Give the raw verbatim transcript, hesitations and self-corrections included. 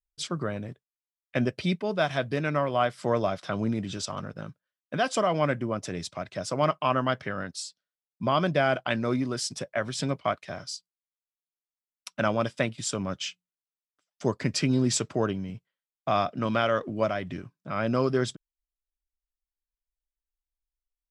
for granted. And the people that have been in our life for a lifetime, we need to just honor them. And that's what I want to do on today's podcast. I want to honor my parents. Mom and Dad, I know you listen to every single podcast. And I want to thank you so much for continually supporting me, uh, no matter what I do. Now, I know there's